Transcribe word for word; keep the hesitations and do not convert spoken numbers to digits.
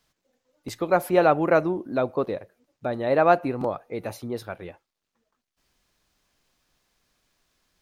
Diskografia laburra du laukoteak, baina erabat irmoa eta sinesgarria.